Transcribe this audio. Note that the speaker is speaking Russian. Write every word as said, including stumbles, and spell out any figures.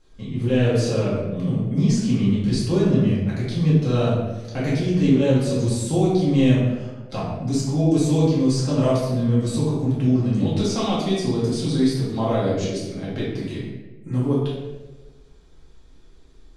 являются, ну, низкими, непристойными, а какими-то а какие-то являются высокими, там, высоко высокими, высоконравственными, высококультурными. Ну, ты сам ответил, это все зависит от морали общественной, опять-таки. Ну вот